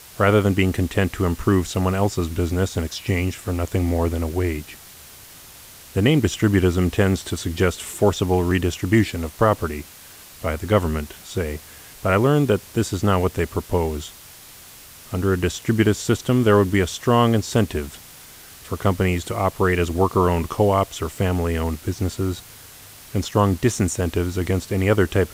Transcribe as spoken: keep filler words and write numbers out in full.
rather than being content to improve someone else's business in exchange for nothing more than a wage. The name distributism tends to suggest forcible redistribution of property, by the government, say, but I learned that this is not what they propose. Under a distributist system, there would be a strong incentive for companies to operate as worker-owned co-ops or family-owned businesses, and strong disincentives against any other type